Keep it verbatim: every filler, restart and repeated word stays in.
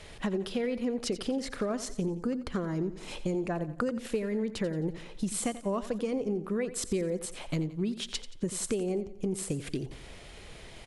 Having carried him to King's Cross in good time and got a good fare in return, he set off again in great spirits and reached the stand in safety.